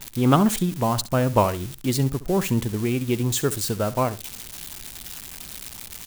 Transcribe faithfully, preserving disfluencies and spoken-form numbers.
The amount of heat lost by a body is in proportion to the radiating surface of that body.